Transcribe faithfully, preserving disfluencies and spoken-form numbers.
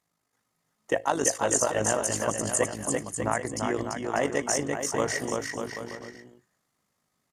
Der Allesfresser ernährt sich von Insekten, Nagetieren, Eidechsen, Fröschen